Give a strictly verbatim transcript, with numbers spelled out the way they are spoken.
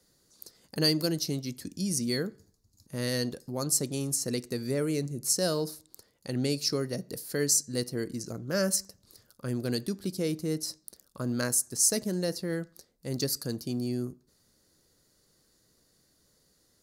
And I'm going to change it to easier. And once again, select the variant itself and make sure that the first letter is unmasked. I'm going to duplicate it, unmask the second letter, and just continue.